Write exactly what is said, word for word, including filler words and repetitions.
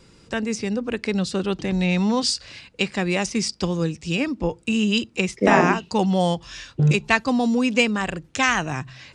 están diciendo, pero es que nosotros tenemos escabiasis todo el tiempo y está claro. como está como muy demarcada